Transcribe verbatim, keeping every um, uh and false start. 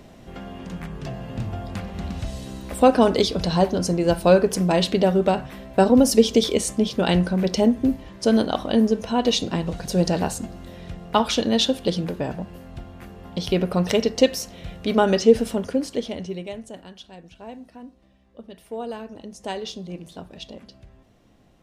Volker und ich unterhalten uns in dieser Folge zum Beispiel darüber, warum es wichtig ist, nicht nur einen kompetenten, sondern auch einen sympathischen Eindruck zu hinterlassen. Auch schon in der schriftlichen Bewerbung. Ich gebe konkrete Tipps, wie man mit Hilfe von künstlicher Intelligenz ein Anschreiben schreiben kann und mit Vorlagen einen stylischen Lebenslauf erstellt.